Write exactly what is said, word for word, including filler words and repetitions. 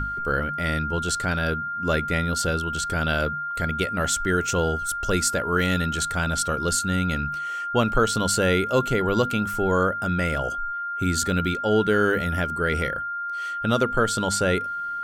and we'll just kind of, like Daniel says, we'll just kind of kind of get in our spiritual place that we're in and just kind of start listening. And one person will say, okay, we're looking for a male. He's going to be older and have gray hair. Another person will say,